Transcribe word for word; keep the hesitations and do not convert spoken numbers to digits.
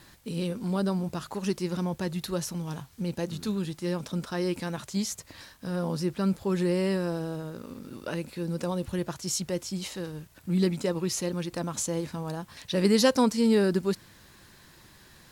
Et moi, dans mon parcours, j'étais vraiment pas du tout à cet endroit-là. Mais pas du tout. J'étais en train de travailler avec un artiste. Euh, on faisait plein de projets, euh, avec notamment des projets participatifs. Euh, lui, il habitait à Bruxelles, moi j'étais à Marseille. Enfin voilà. J'avais déjà tenté de poster.